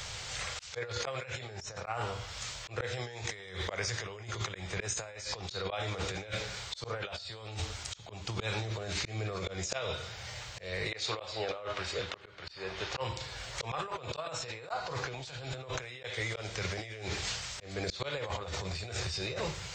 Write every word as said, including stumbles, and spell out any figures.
pero está un régimen cerrado, un régimen que parece que lo único que le interesa es conservar y mantener su relación, su contubernio con el crimen organizado. Eh, y eso lo ha señalado el, el propio presidente Trump. Tomarlo con toda la seriedad, porque mucha gente no creía que iba a intervenir en, en Venezuela y bajo las condiciones que se dieron.